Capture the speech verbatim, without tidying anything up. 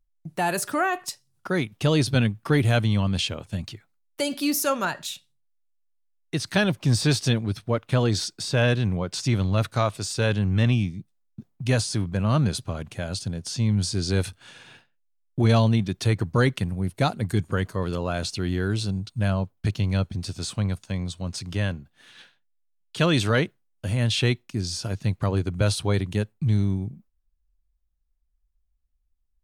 That is correct. Great. Kelly, it's been a great having you on the show. Thank you. Thank you so much. It's kind of consistent with what Kelly's said and what Stephen Lefkoff has said and many guests who have been on this podcast. And it seems as if we all need to take a break, and we've gotten a good break over the last three years and now picking up into the swing of things once again. Kelly's right. The handshake is, I think, probably the best way to get new